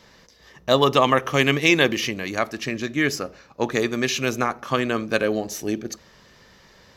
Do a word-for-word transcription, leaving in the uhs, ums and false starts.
Ela damar koinam eina b'shina. You have to change the girsa. Okay, the Mishnah is not koinam that I won't sleep. It's